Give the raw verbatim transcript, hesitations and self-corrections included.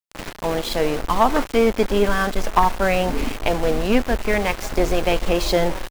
I want to show you all the food the D Lounge is offering, and when you book your next Disney vacation,